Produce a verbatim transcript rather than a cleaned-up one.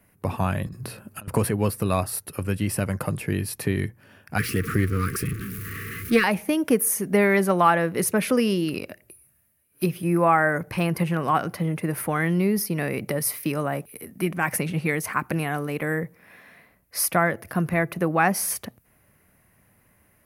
behind. And of course, it was the last of the G seven countries to actually approve a vaccine. Yeah, I think it's there is a lot of, especially if you are paying attention a lot of attention to the foreign news, you know, it does feel like the vaccination here is happening at a later start compared to the West.